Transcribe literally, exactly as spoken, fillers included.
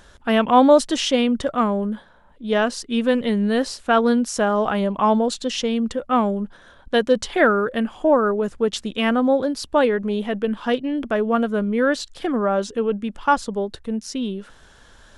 I am almost ashamed to own, yes, even in this felon's cell I am almost ashamed to own, that the terror and horror with which the animal inspired me had been heightened by one of the merest chimeras it would be possible to conceive.